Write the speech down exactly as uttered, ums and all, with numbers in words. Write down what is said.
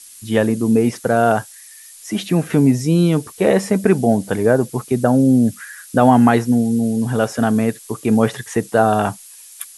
dia ali do mês pra assistir um filmezinho, porque é sempre bom, tá ligado? Porque dá um, dá um a mais no, no, no relacionamento, porque mostra que você tá